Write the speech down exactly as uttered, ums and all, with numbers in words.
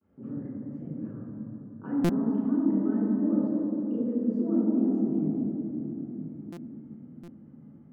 "Look," said Ralph, "I have lost Robin, my horse. It is a sore miss of him."